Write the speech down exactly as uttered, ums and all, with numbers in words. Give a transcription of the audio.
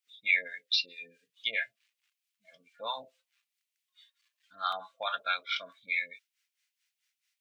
here to here. There we go. Um, what about from here